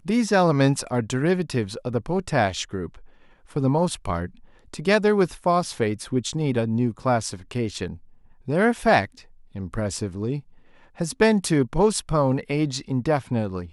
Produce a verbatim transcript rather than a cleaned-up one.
These elements are derivatives of the potash group, for the most part, together with phosphates which need a new classification. Their effect, impressively, has been to postpone age indefinitely.